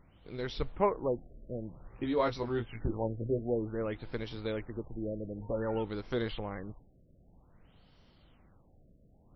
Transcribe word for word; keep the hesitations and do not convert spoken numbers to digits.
and they're supposed like, and if you watch the Rooster Teeth ones, the big ways they like to finish is they like to get to the end and then bail over the finish line.